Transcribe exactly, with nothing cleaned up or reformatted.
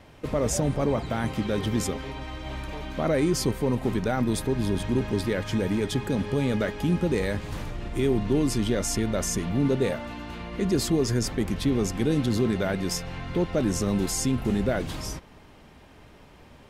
Preparação para o ataque da divisão. Para isso, foram convidados todos os grupos de artilharia de campanha da quinta D E e o doze G A C da segunda D E, e de suas respectivas grandes unidades, totalizando cinco unidades.